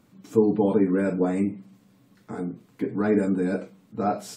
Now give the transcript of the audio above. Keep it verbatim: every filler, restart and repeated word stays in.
full body red wine and get right into it. That's